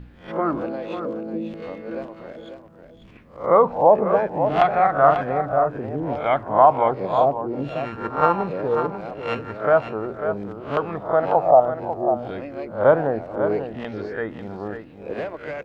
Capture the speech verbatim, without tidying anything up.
Ook altijd die nakaart en impact to use Doctor Rob Logan about the determined skills and professor in Department of Clinical Sciences at Veterinary School at Kansas State University.